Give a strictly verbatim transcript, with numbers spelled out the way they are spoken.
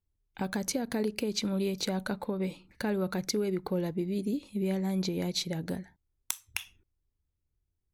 Akati akaliko ekimuli ekya kakobe kali wakati w'ebikoola bibiri ebya langi eya kiragala.